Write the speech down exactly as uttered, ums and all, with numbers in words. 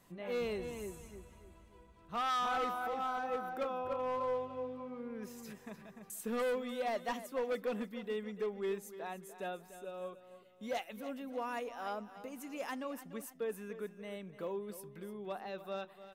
is High Five Ghost. So yeah, that's what we're gonna be naming the wisp and stuff. So yeah, if you're wondering why, um, basically I know it's Whispers is a good name, Ghost, Blue, whatever.